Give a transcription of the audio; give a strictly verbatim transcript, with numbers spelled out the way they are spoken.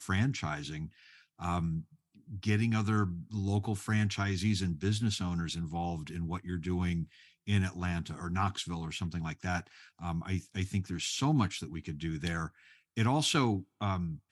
franchising, um, getting other local franchisees and business owners involved in what you're doing in Atlanta or Knoxville or something like that. Um, I, I think there's so much that we could do there. It also, um,